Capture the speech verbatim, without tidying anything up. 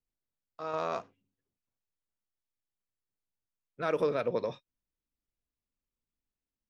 ああ、なるほど、なるほど。